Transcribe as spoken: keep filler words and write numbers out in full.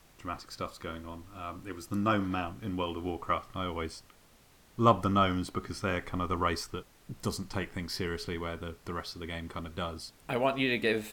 dramatic stuff's going on. Um, it was the Gnome Mount in World of Warcraft. I always love the gnomes because they're kind of the race that doesn't take things seriously, where the, the rest of the game kind of does. I want you to give